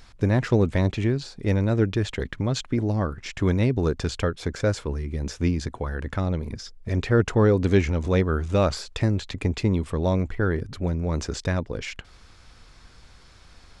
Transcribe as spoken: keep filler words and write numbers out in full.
The natural advantages in another district must be large to enable it to start successfully against these acquired economies, and territorial division of labor thus tends to continue for long periods when once established.